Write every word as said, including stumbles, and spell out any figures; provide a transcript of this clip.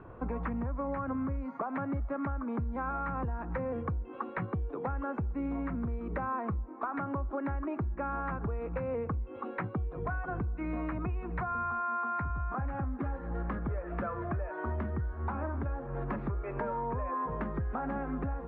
I get you never wanna miss. Pamanite maminyala, eh. Don't wanna see me die. Pamango funa nikagwe, eh. Don't wanna see me fall. Man, I'm blessed. Yes, I'm blessed. I'm blessed. For me, no blessed. Man, I'm blessed.